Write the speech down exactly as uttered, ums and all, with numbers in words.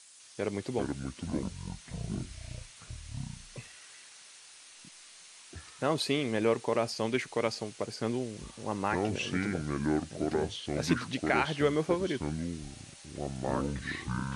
Era muito bom. Era muito bom. Não, sim, melhora o coração, deixa o coração parecendo um, uma máquina. Não, sim, melhor o coração. Esse de cardio é meu favorito. Uma máquina.